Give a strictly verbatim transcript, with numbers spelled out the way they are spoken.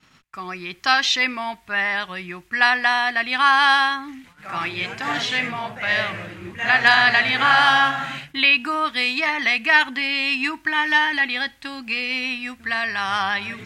Quand il est chez mon père, youpla la la lira. Quand il est chez mon père, youpla la la lira. Les gorilles les garder, youpla la la lira togué, youpla la, youpla.